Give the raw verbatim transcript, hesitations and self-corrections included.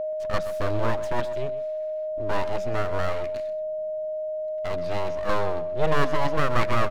are somewhat thirsty, but it's not like I just, oh, you know, so it's not like I